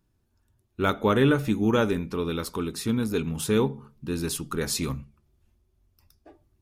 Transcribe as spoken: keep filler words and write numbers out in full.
La acuarela figura dentro de las colecciones del museo desde su creación.